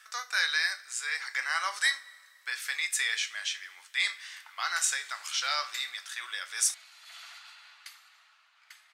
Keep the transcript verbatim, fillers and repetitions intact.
ההחלטות האלה זה הגנה על העובדים. בפניציה יש מאה שבעים עובדים, מה נעשה איתם עכשיו אם יתחילו לייבא